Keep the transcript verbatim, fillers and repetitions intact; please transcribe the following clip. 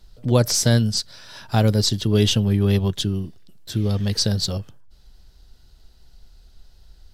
What sense out of that situation were you able to to uh, make sense of?